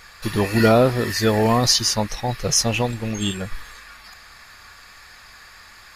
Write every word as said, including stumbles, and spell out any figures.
Rue de Roulave, zéro un, six cent trente à Saint-Jean-de-Gonville